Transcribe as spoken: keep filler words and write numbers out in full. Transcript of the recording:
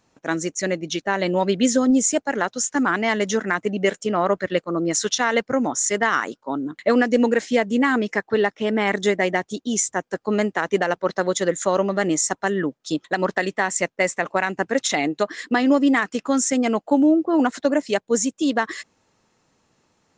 Transizione digitale e nuovi bisogni si è parlato stamane alle giornate di Bertinoro per l'economia sociale promosse da Icon. È una demografia dinamica quella che emerge dai dati Istat commentati dalla portavoce del forum Vanessa Pallucchi. La mortalità si attesta al quaranta per cento, ma i nuovi nati consegnano comunque una fotografia positiva.